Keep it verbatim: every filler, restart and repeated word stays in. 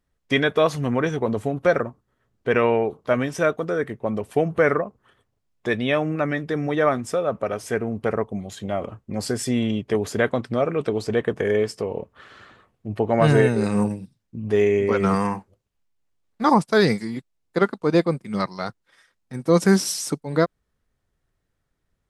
tiene todas sus memorias de cuando fue un perro, pero también se da cuenta de que cuando fue un perro tenía una mente muy avanzada para ser un perro como si nada. No sé si te gustaría continuarlo o te gustaría que te dé esto un poco más de, Mm, de... bueno, no, está bien. Yo creo que podría continuarla. Entonces, supongamos